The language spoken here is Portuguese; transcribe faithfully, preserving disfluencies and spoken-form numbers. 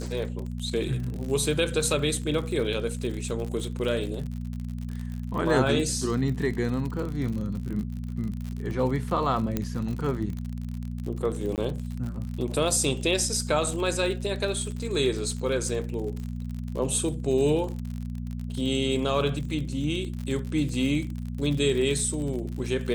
exemplo? Você, você deve saber isso melhor que eu, já deve ter visto alguma coisa por aí, né? Olha, mas... drone entregando eu nunca vi, mano. Eu já ouvi falar, mas eu nunca vi. Nunca viu, né? Não. Então, assim, tem esses casos, mas aí tem aquelas sutilezas. Por exemplo, vamos supor que na hora de pedir, eu pedi o endereço, o G P